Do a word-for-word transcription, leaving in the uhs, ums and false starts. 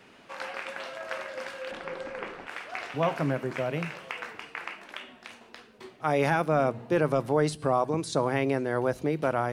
Welcome, everybody. I have a bit of a voice problem, so hang in there with me, but I